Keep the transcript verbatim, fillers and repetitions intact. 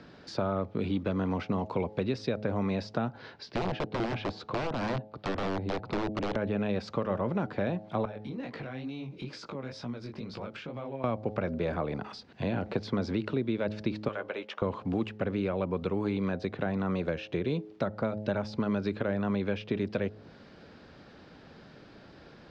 sa hýbeme možno okolo päťdesiateho miesta. S tým, že to naše skóre, ktoré je k tomu priradené, je skoro rovnaké, ale iné krajiny, ich skóre sa medzi tým zlepšovalo a popredbiehali nás. A keď sme zvykli bývať v týchto rebríčkoch buď prvý alebo druhý medzi krajinami vé štyri, tak teraz sme medzi krajinami vé štyri tri.